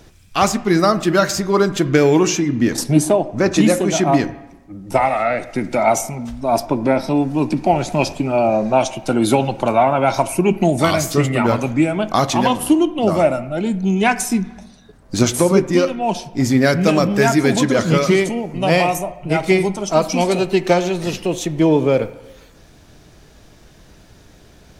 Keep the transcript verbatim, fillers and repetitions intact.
Аз си признавам, че бях сигурен, че Беларус ще ги бие. В смисъл? Вече някой ще бие. Да, да, да, аз, аз пък бях, да ти помниш нощи на нашето телевизионно предаване, бях абсолютно уверен, че няма бях. да биеме. А, че Ама няма. абсолютно да. уверен, нали, някакси... Защо бе тия... Извинявайте, ама тези вече бяха... Ники, на база, не, Ники, аз мога да ти кажа защо си бил уверен.